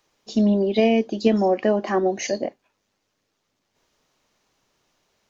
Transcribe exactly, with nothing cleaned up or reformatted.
یکی میمیره دیگه مرده و تموم شده.